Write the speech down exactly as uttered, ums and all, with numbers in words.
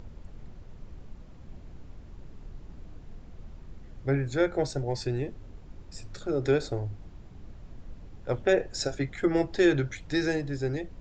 Bah, j'ai déjà commencé à me renseigner. C'est très intéressant. Après, ça fait que monter depuis des années, des années.